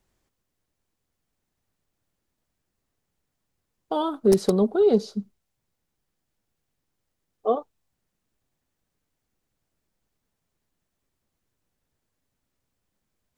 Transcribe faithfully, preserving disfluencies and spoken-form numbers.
Ah, esse eu não conheço. Ó,